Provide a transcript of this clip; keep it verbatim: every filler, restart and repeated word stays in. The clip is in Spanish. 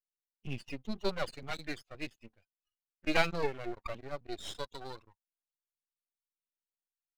Instituto Nacional de Estadística, plano de la localidad de Sotogorro.